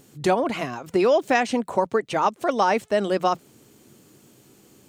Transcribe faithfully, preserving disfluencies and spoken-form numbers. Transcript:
Don't have the old-fashioned corporate job for life, then live off